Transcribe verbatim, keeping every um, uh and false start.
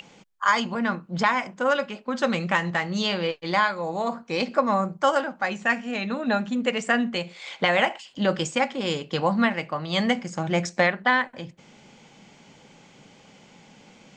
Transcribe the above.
Ay, bueno, ya todo lo que escucho me encanta, nieve, lago, bosque, es como todos los paisajes en uno, qué interesante. La verdad que lo que sea que, que vos me recomiendes, que sos la experta,